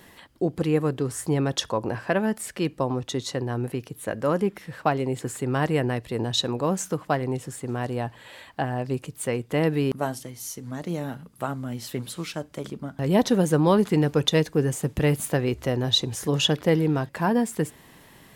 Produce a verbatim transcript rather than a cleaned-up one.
U prijevodu s njemačkog na hrvatski pomoći će nam Vikica Dodik. Hvaljeni su si, Marija, najprije našem gostu. Hvaljeni su si, Marija, Vikice i tebi. Vazda si, Marija, vama i svim slušateljima. Ja ću vas zamoliti na početku da se predstavite našim slušateljima. Kada ste...